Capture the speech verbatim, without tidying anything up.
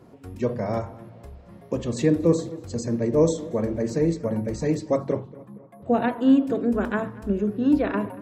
Yoka. ochocientos sesenta y dos, cuarenta y seis, cuarenta y seis, cuatro. Kua'i tu'un va'a, nuyuji ya'a.